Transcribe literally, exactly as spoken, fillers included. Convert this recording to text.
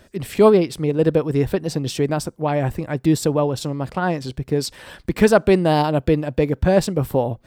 infuriates me a little bit with the fitness industry, and that's why I think I do so well with some of my clients, is because because I've been there and I've been a bigger person before.